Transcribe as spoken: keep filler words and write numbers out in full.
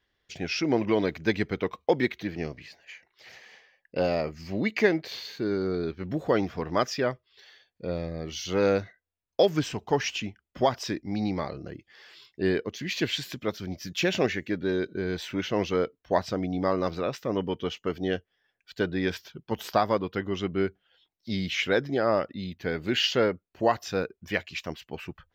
Szymon Glonek, D G P Talk, obiektywnie o biznesie. W weekend wybuchła informacja, że o wysokości płacy minimalnej. Oczywiście wszyscy pracownicy cieszą się, kiedy słyszą, że płaca minimalna wzrasta, no bo też pewnie wtedy jest podstawa do tego, żeby i średnia, i te wyższe płace w jakiś tam sposób